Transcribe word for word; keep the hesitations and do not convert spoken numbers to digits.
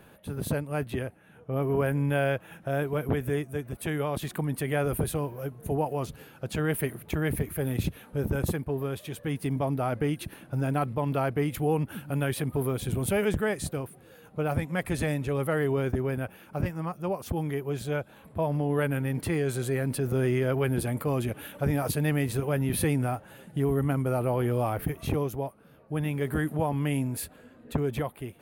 to the Saint Leger when uh, uh, with the, the, the two horses coming together for sort of, for what was a terrific terrific finish, with uh, Simple Verse just beating Bondi Beach, and then had Bondi Beach won and now Simple Verse has won. So it was great stuff. But I think Mecca's Angel, a very worthy winner. I think the, the what swung it was uh, Paul Mulrennan in tears as he entered the uh, winner's enclosure. I think that's an image that when you've seen that, you'll remember that all your life. It shows what winning a Group One means to a jockey.